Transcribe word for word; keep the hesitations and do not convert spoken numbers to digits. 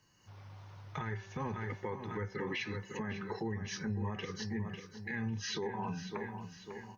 I thought about whether we should find coins and medals in it, and so on.